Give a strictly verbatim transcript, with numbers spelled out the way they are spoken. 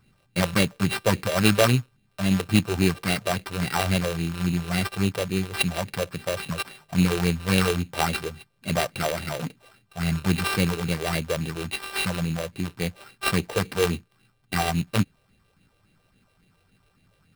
have that respect to everybody, and the people here at Fat Doctor, and I had a meeting last week, I believe, with some healthcare professionals, and they were very positive about telehealth. And we just said it would allow them to reach so many more people so quickly. Um,